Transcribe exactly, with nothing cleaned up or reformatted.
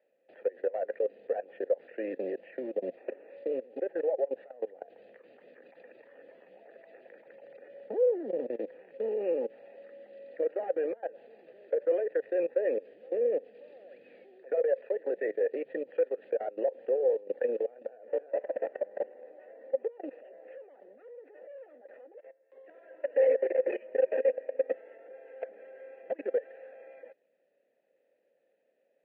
They're like little branches off trees and you chew them. This is what one sounds like. Mm. Mm. You're driving me mad. It's the latest in thing. Mm. There's got to be a twiglet eater eating triplets behind locked doors and things like that. Wait a bit.